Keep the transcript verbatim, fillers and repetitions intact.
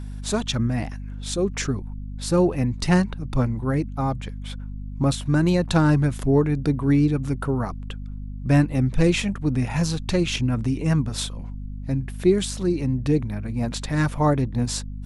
Such a man, so true, so intent upon great objects, must many a time have thwarted the greed of the corrupt, been impatient with the hesitation of the imbecile, and fiercely indignant against half-heartedness